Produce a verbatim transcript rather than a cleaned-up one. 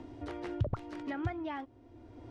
น้ำมันยาง